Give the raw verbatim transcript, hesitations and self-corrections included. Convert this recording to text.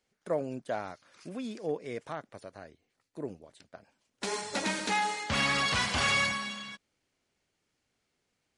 ตรงจาก วี โอ เอ ภาคภาษาไทยกรุงวอชิงตัน